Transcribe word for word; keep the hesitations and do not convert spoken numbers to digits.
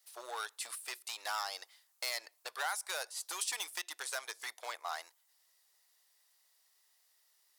four to fifty-nine. And Nebraska still shooting fifty percent of the three-point line.